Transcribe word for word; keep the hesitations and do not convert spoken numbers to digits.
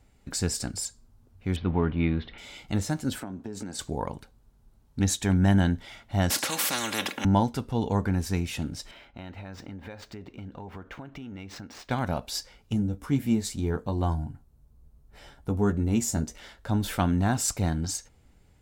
existence. Here's the word used in a sentence from Business World. Mister Menon has co-founded multiple organizations and has invested in over twenty nascent startups in the previous year alone. The word nascent comes from Nasken's